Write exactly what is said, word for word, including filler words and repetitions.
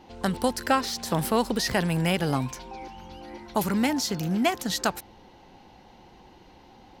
Een podcast van Vogelbescherming Nederland. Over mensen die net een stap